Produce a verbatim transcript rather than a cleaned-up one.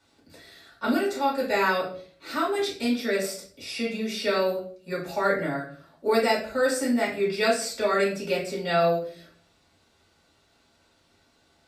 I'm going to talk about how much interest should you show your partner or that person that you're just starting to get to know.